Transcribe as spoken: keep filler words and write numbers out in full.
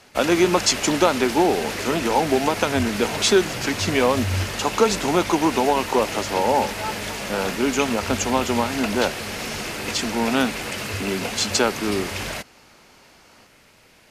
아, 근데 막 집중도 안 되고 저는 영 못마땅했는데 혹시라도 들키면 저까지 도매급으로 넘어갈 것 같아서 네, 늘 좀 약간 조마조마했는데 이 친구는 진짜 그